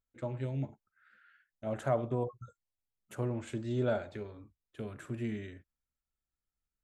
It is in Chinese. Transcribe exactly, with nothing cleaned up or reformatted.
装修嘛，然后差不多瞅准时机了，就就出去